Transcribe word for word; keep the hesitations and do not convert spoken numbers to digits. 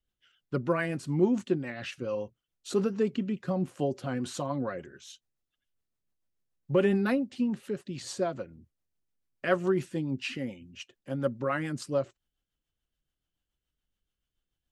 The Bryants moved to Nashville so that they could become full-time songwriters. But in nineteen fifty-seven, everything changed, and the Bryants left